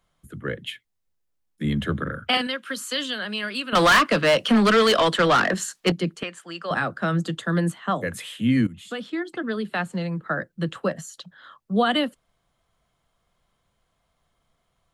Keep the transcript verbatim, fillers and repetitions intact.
the bridge, the interpreter. And their precision, I mean, or even a lack of it, can literally alter lives. It dictates legal outcomes, determines health. That's huge. But here's the really fascinating part, the twist. What if